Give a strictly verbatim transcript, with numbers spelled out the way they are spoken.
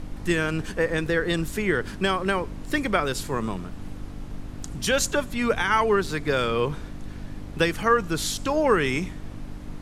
in and they're in fear. Now, now think about this for a moment. Just a few hours ago, they've heard the story